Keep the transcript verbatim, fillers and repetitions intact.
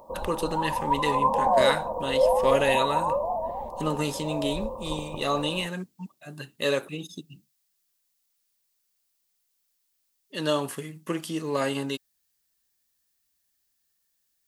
por toda a minha família vir pra cá, mas fora ela, eu não conheci ninguém e ela nem era minha namorada, era conhecida. Não, foi porque lá em